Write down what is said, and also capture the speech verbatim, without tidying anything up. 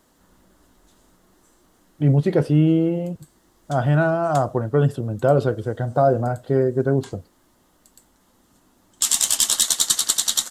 Y música así ajena a, por ejemplo, el instrumental, o sea, que sea cantada, además, ¿qué, qué te gusta?